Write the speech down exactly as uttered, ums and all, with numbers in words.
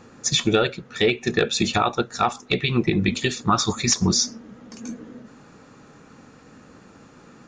In seinen klassischen Werken prägte der Psychiater Krafft-Ebing den Begriff Masochismus.